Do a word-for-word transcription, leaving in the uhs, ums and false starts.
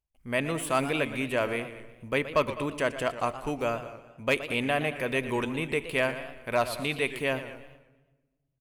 ਮੈਨੂੰ ਸੰਗ ਲੱਗੀ ਜਾਵੇ ਬਈ ਭਗਤੂ ਚਾਚਾ ਆਖੂਗਾ ਬਈ ਇਨ੍ਹਾਂ ਨੇ ਕਦੇ ਗੁੜ ਨੀ ਦੇਖਿਆ, ਰਸ ਨੀ ਦੇਖਿਆ.